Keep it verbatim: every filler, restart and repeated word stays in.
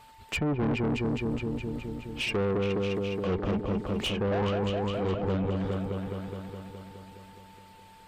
Open, open, open,